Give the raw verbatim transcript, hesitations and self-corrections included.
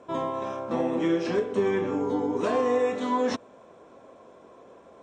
Mon Dieu, je te louerai toujours.